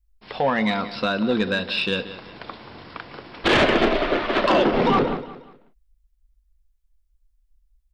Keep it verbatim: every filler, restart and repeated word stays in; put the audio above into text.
Pouring outside, look at that shit. Oh, fuck!